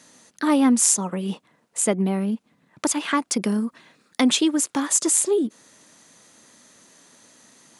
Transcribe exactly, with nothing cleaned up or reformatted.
"I am sorry," said Mary, "but I had to go, and she was fast asleep."